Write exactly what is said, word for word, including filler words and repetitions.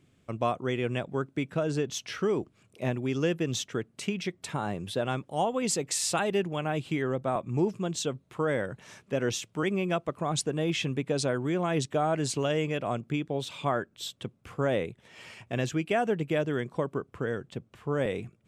on Bott Radio Network because it's true. And we live in strategic times, and I'm always excited when I hear about movements of prayer that are springing up across the nation because I realize God is laying it on people's hearts to pray. And as we gather together in corporate prayer to pray,